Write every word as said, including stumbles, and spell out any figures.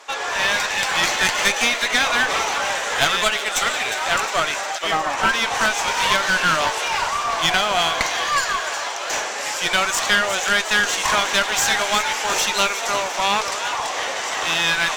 And they, they came together. Everybody contributed. Everybody. We were pretty impressed with the younger girls. You know, um, if you notice, Kara was right there. She talked to every single one before she let them throw them off. And I